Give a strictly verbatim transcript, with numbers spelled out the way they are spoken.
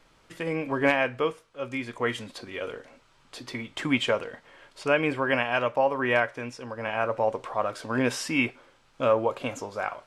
thing, we're going to add both of these equations to the other, to, to, to each other. So that means we're going to add up all the reactants and we're going to add up all the products and we're going to see uh, what cancels out.